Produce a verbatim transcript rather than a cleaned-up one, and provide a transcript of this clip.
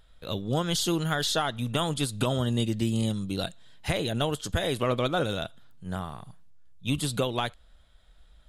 A woman shooting her shot, you don't just go in a nigga D M and be like, hey, I noticed your page, blah, blah, blah, blah, blah. Nah. You just go like,